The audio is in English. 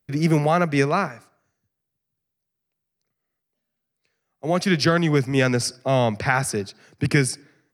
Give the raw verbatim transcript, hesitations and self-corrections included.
Did he even want to be alive? I want you to journey with me on this um, passage because